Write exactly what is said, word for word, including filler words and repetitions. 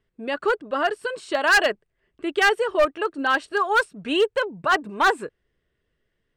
مےٚ کھوٚت بہر سنٛد شرارت تکیاز ہوٹلک ناشتہٕ اوس بی تہٕ بد مزٕ۔